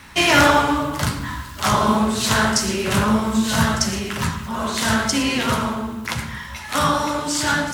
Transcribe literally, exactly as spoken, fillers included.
Om Shanti, Om Shanti, Om Shanti, Om.